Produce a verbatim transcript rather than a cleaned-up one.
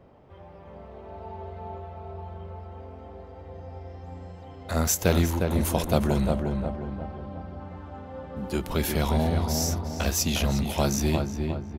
Installez-vous confortablement, de préférence assis jambes croisées